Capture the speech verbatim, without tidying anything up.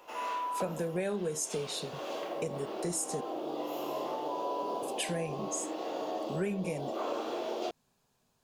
From the railway station in the distance, trains ringing